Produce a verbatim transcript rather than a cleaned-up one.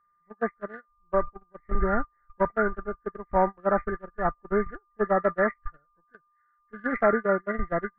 Focus करें, person जो है वो अपना इंटरनेट के थ्रू फॉर्म वगैरह फिल करके आपको भेज दें, वो ज़्यादा बेस्ट है। ओके, तो ये सारी गाइडलाइन जारी